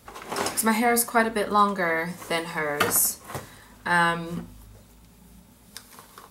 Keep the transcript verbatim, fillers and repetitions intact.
because my hair is quite a bit longer than hers. Um,